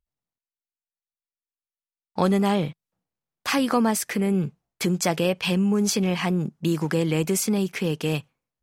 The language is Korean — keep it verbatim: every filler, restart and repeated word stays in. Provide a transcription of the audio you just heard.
어느 날 타이거 마스크는 등짝에 뱀 문신을 한 미국의 레드 스네이크에게